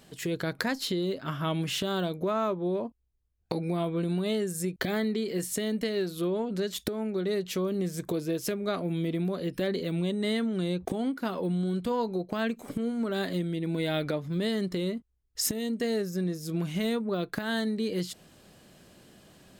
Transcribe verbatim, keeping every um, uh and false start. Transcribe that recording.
akacweka kakye aha mushaara gwabo ogwa buri mwezi kandi esente ezo z'ekitongore ekyo nizikozesebwa omu mirimo etari emwe n'emwe kwonka omuntu ogwo kwari kuhuumura emirimo ya gavumenti sente ezi nizimuheebwa kandi